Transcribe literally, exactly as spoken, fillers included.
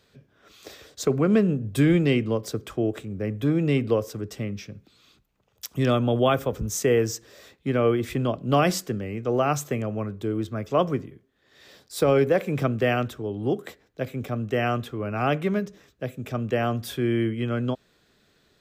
So women do need lots of talking. They do need lots of attention. You know, my wife often says, you know, if you're not nice to me, the last thing I want to do is make love with you. So that can come down to a look. That can come down to an argument. That can come down to, you know, not